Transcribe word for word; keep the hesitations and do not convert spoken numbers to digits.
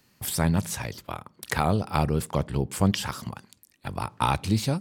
seiner Zeit war. Karl Adolf Gottlob von Schachmann. Er war Adlicher